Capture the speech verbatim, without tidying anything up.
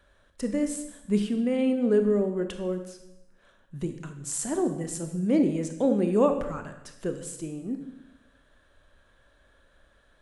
To this, the humane liberal retorts, "The unsettledness of many is only your product, Philistine."